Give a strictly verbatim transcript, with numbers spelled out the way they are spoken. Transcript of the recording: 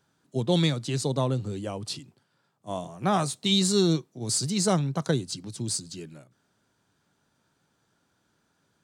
我都没有接受到任何邀请啊。那第一是我实际上大概也挤不出时间了。